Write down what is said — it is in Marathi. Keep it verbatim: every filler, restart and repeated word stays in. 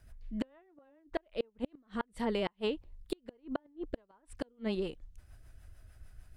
दळणवळण तर एवढे महाग झाले आहे की गरिबांनी प्रवास करू नये.